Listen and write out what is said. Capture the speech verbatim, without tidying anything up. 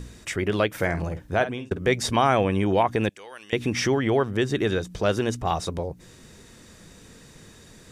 treated like family. That means a big smile when you walk in the door and making sure your visit is as pleasant as possible.